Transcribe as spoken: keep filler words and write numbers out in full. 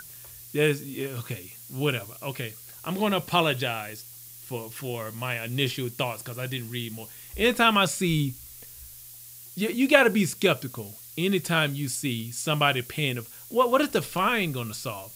There's yeah, okay, whatever. Okay, I'm going to apologize for for my initial thoughts because I didn't read more. Anytime I see, you, you got to be skeptical. Anytime you see somebody paying, what what is the fine going to solve?